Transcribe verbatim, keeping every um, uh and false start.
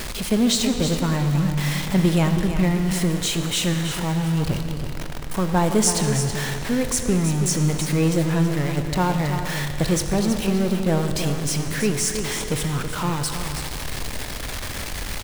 He finished her bit of ironing and began preparing the food she was sure her father needed. For by this time, her experience in the degrees of hunger had taught her that his present irritability was increased, if not caused.